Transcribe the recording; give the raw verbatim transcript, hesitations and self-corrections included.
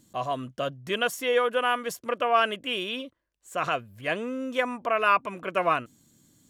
अहं तद्दिनस्य योजनां विस्मृतवान् इति सः व्यङ्ग्यं प्रलापं कृतवान्।